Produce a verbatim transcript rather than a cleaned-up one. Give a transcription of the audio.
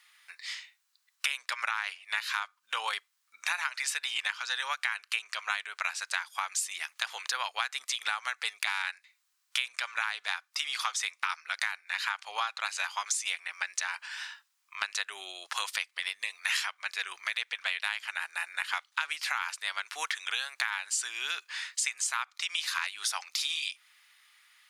เก็งกำไรนะครับโดยถ้าทางทฤษฎีนะเขาจะเรียกว่าการเก็งกำไรโดยปราศจากความเสี่ยงแต่ผมจะบอกว่าจริงๆแล้วมันเป็นการเก็งกำไรแบบที่มีความเสี่ยงต่ำแล้วกันนะครับเพราะว่าปราศจากความเสี่ยงเนี่ยมันจะมันจะดูเพอร์เฟกต์ไปนิดนึงนะครับมันจะดูไม่ได้เป็นไปได้ขนาดนั้นนะครับ arbitrage เนี่ยมันพูดถึงเรื่องการซื้อสินทรัพย์ที่มีขายอยู่สองที่